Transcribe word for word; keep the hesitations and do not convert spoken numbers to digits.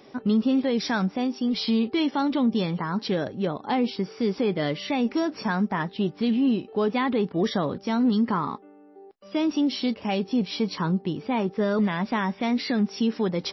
明天对上三星狮，对方重点打者有二十四岁的帅哥强打具姿玉，国家队捕手江明镐。三星狮开季十场比赛则拿下三胜七负的成绩。